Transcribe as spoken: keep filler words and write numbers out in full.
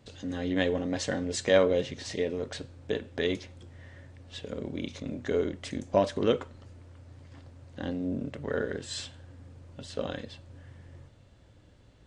And now you may want to mess around with the scale. As you can see, it looks a bit big. So we can go to particle look, and where's the size?